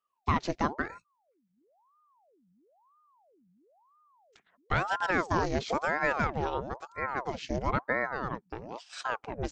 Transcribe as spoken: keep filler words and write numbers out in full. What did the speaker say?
Gerçekten mi? Bence biraz daha yaşa da öğrenelim ya. Anladın mı? Öyle şeyleri beğeniyorum. Ben nasıl şey yapayım?